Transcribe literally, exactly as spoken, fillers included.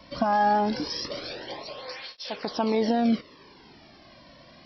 class. So for some reason